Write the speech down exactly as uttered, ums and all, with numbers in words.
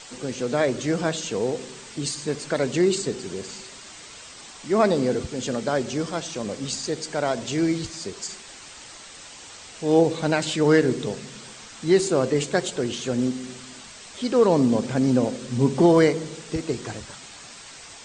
福音書だいじゅうはち章いっ節からじゅういち節です。ヨハネによる福音書のだいじゅうはち章のいっ節からじゅういち節。こう話し終えると、イエスは弟子たちと一緒にキドロンの谷の向こうへ出て行かれた。